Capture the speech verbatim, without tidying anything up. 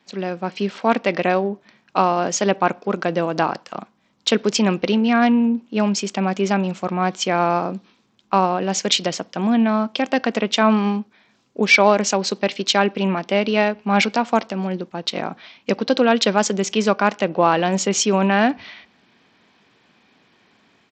le va fi foarte greu uh, să le parcurgă deodată. Cel puțin în primii ani, eu îmi sistematizam informația uh, la sfârșit de săptămână, chiar dacă treceam ușor sau superficial prin materie, m-a ajutat foarte mult după aceea. E cu totul altceva să deschizi o carte goală în sesiune